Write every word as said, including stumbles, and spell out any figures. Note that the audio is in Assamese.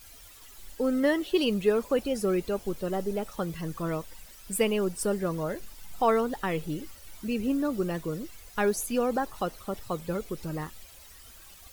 উন্নয়নশীল ইন্দ্ৰিয়ৰ সৈতে জড়িত পুতলাবিলাক সন্ধান কৰক, যেনে উজ্জ্বল ৰঙৰ, সৰল আৰ্হি, বিভিন্ন গুণাগুণ আৰু চিঞৰ বা খটখট শব্দৰ পুতলা।